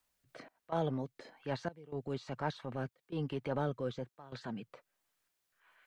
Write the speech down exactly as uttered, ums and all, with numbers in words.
palmut ja saviruukuissa kasvavat pinkit ja valkoiset palsamit.